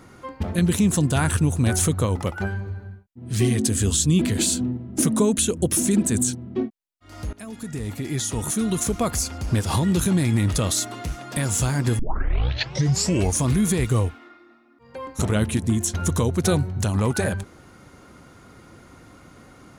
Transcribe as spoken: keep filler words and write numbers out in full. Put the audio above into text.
En begin vandaag nog met verkopen. Weer te veel sneakers? Verkoop ze op Vinted. Elke deken is zorgvuldig verpakt met handige meeneemtas. Ervaar de comfort van Luvego. Gebruik je het niet? Verkoop het dan. Download de app.